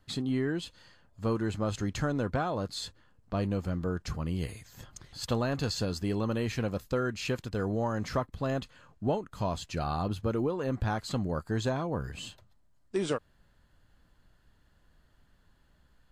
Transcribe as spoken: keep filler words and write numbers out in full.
recent years, voters must return their ballots by November twenty-eighth. Stellantis says the elimination of a third shift at their Warren truck plant won't cost jobs, but it will impact some workers' hours. These are